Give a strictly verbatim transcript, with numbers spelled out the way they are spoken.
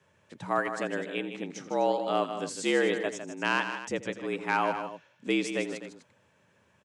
target center in control of the series. That's not typically how these things